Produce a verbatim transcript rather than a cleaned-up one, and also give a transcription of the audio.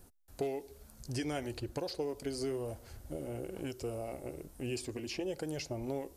По динамике прошлого призыва это есть увеличение, конечно, но